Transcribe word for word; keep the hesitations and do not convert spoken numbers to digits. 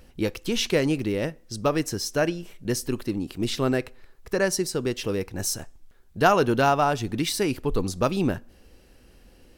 Jak těžké někdy je zbavit se starých, destruktivních myšlenek, které si v sobě člověk nese. Dále dodává, že když se jich potom zbavíme,